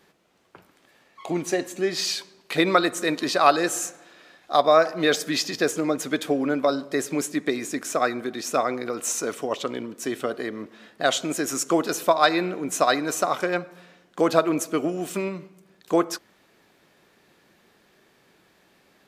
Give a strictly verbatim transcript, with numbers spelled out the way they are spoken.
Grundsätzlich kennen wir letztendlich alles, aber mir ist wichtig, das nochmal zu betonen, weil das muss die Basics sein, würde ich sagen, als Vorstand im C V J M. Erstens ist es Gottes Verein und seine Sache. Gott hat uns berufen. Gott